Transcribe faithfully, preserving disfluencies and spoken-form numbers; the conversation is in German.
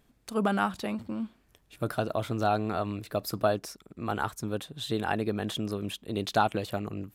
drüber nachdenken. Ich wollte gerade auch schon sagen, ähm, ich glaube, sobald man achtzehn wird, stehen einige Menschen so im, in den Startlöchern und